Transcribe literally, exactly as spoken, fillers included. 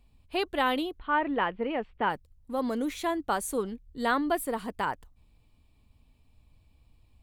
हे प्राणी फार लाजरे असतात व मनुष्यांपासून लांबच राहतात.